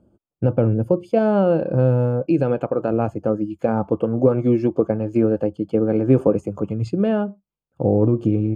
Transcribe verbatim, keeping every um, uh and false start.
να παίρνουν φωτιά. Ε, είδαμε τα πρώτα λάθη τα οδηγικά από τον Guan Yu Zhou που έκανε δύο δετάκια και έβγαλε δύο φορές την κόκκινη σημαία. Ο Ρούκι